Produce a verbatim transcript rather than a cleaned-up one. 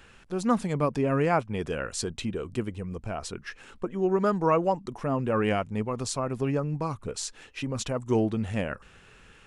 "There's nothing about the Ariadne there," said Tito, giving him the passage. "But you will remember I want the crowned Ariadne by the side of the young Bacchus. She must have golden hair."